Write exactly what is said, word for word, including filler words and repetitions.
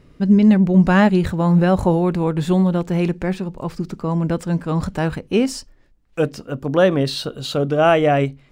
met minder bombarie gewoon wel gehoord worden zonder dat de hele pers erop af toe te komen dat er een kroongetuige is? Het, het probleem is, zodra jij